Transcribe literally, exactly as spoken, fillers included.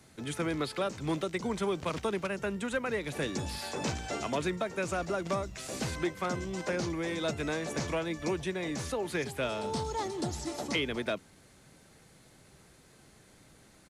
Justament mesclat, muntat i concebut per Toni Peret en Josep Maria Castells. Amb els impactes de Black Box, Big Fan, Taylor Louis, Latin Ice, Tectronic, Rugina i Soul Sister. Inevitable.